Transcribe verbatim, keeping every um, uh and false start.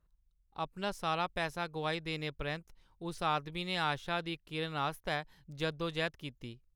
अपना सारा पैसा गोआई देने परैंत्त उस आदमी ने आशा दी इक किरण आस्तै जद्दोजहद कीती।